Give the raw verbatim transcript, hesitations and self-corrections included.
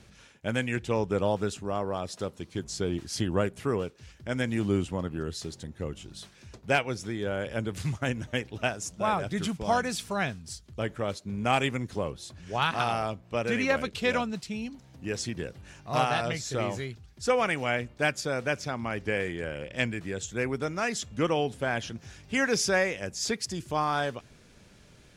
And then you're told that all this rah-rah stuff the kids say, see right through it, and then you lose one of your assistant coaches. That was the uh, end of my night last wow. night. Wow, did you flying. part as friends? I crossed, not even close. Wow. Uh, but did anyway, he have a kid yeah. on the team? Yes, he did. Oh, that uh, makes so, it easy. So anyway, that's uh, that's how my day uh, ended yesterday with a nice, good old-fashioned. Here to say at sixty-five,